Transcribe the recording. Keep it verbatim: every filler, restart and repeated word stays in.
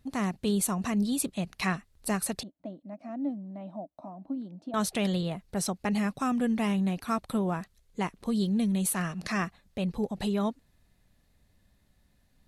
ตั้งแต่ปีสองพันยี่สิบเอ็ดค่ะจากสถิตินะคะหนึ่งในหกของผู้หญิงที่ออสเตรเลียประสบปัญหาความรุนแรงในครอบครัวและผู้หญิงหนึ่งในสามค่ะเป็นผู้อพยพ